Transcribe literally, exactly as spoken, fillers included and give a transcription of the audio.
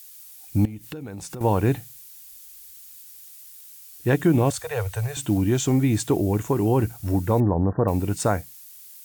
Nyt det mens det varer. Jeg kunne ha skrevet en historie som viste år for år hvordan landet forandret seg.